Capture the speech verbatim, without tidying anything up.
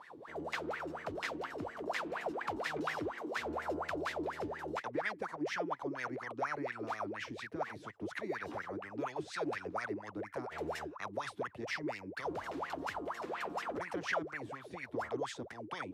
Ovviamente cominciamo con ricordare la necessità di sottoscrivere per Radio Onda Rossa nelle varie modalità a vostro piacimento, rintracciabili sul sito ondarossa punto it